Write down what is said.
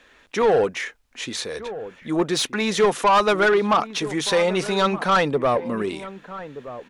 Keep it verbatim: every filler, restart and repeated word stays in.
"George," she said, "you will displease your father very much if you say anything unkind about Marie.